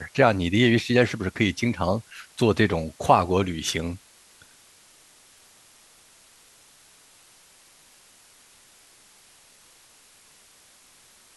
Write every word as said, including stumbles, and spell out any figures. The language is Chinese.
这样你的业余时间是不是可以经常做这种跨国旅行？